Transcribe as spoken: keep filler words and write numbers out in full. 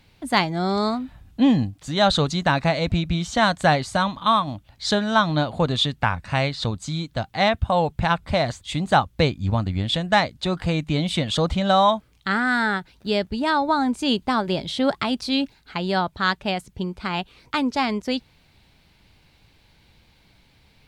下载呢？嗯，只要手机打开 A P P 下载 Sound On 声浪呢，或者是打开手机的 Apple Podcast 寻找被遗忘的原声带，就可以点选收听咯。啊，也不要忘记到脸书 I G 还有 Podcast 平台按赞追